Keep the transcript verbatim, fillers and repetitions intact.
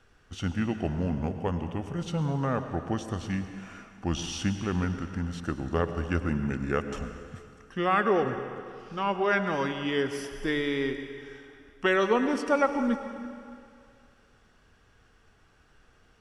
Sentido común, ¿no? Cuando te ofrecen una propuesta así, pues simplemente tienes que dudar de ella de inmediato. Claro. No, bueno, y este... ¿Pero dónde está la comisión?